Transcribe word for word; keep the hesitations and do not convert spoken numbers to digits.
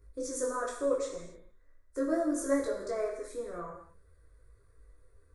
It is a large fortune. The will was read on the day of the funeral.